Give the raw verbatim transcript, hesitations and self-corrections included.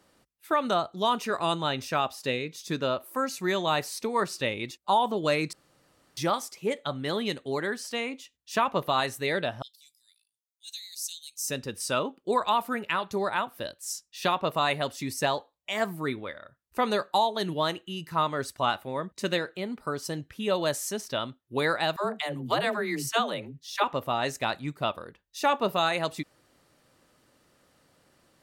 From the launch your online shop stage to the first real-life store stage, all the way to just hit a million orders stage, Shopify's there to help you grow. Whether you're selling scented soap or offering outdoor outfits, Shopify helps you sell everywhere. From their all-in-one e-commerce platform to their in-person P O S system, wherever and whatever you're selling, Shopify's got you covered. Shopify helps you